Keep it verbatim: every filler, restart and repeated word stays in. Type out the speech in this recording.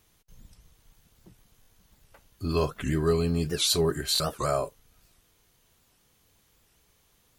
Look, you really need to sort yourself out.